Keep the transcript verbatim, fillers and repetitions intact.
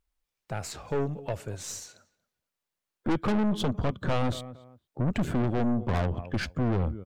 Das Homeoffice. Willkommen zum Podcast Gute Führung braucht Gespür.